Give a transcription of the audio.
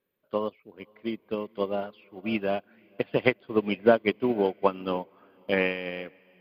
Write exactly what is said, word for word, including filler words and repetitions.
todos sus escritos, toda su vida, ese gesto de humildad que tuvo cuando eh,